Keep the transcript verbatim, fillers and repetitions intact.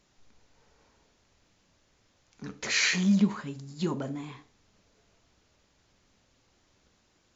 ну ты шлюха ебаная